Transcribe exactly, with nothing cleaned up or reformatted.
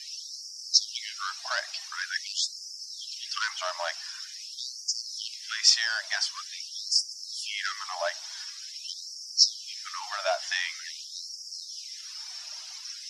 You are quick, right? Like, there's times where I'm like, place here, and guess what? You know, I'm gonna like, even over that thing.